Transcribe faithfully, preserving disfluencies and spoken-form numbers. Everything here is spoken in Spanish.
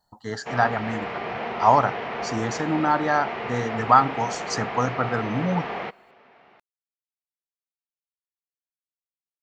que es el área médica. Ahora, si es en un área de, de bancos, se puede perder mucho